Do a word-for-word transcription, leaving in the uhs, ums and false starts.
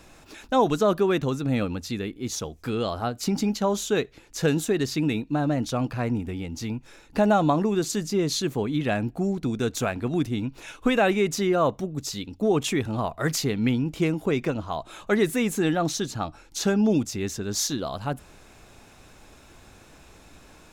那我不知道各位投资朋友有没有记得一首歌啊？它轻轻敲碎沉睡的心灵，慢慢张开你的眼睛，看那忙碌的世界是否依然孤独的转个不停。辉达的业绩要不仅过去很好，而且明天会更好。而且这一次让市场瞠目结舌的是啊，它